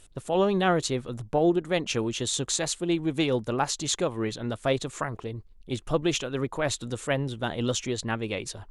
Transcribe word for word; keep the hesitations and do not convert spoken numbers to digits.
The following narrative of the bold adventure which has successfully revealed the last discoveries and the fate of Franklin is published at the request of the friends of that illustrious navigator.